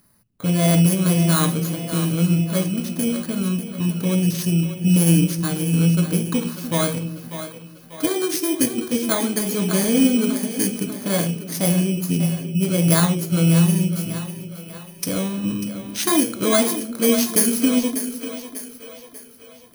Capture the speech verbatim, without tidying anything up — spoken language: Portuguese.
Quando eu era bem mais nova, assim, então, faz muito tempo que eu não, não tô nesse meio, sabe? Eu sou bem por fora. Então eu não sei o que o pessoal anda jogando, o que tudo tá saindo de, de legal ultimamente. Então, sabe, eu acho que o PlayStation